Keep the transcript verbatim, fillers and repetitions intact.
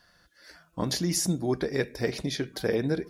Anschließend wurde er technischer Trainer